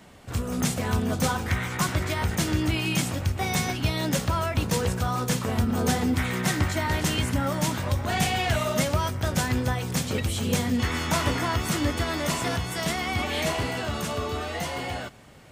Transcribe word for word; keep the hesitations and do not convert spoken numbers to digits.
Down the block are the Japanese, the they and the party boys call the Kremlin, and the Chinese know they walk the line like Egyptian. All the cops and the donuts up say